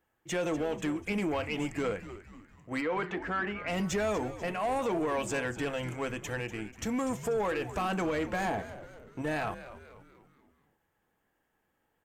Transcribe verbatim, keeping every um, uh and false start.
Each other won't do anyone any good. We owe it to Curdy and Joe and all the worlds that are dealing with eternity to move forward and find a way back. Now.